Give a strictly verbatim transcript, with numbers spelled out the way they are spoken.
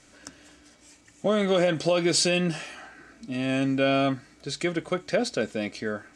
We're going to go ahead and plug this in and uh, just give it a quick test, I think, here.